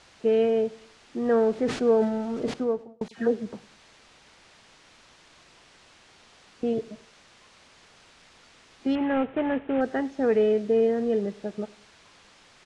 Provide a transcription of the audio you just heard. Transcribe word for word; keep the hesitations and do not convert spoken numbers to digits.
que no, que estuvo, estuvo como flojito. Sí, sí, no, que no estuvo tan chévere el de Daniel Mestras.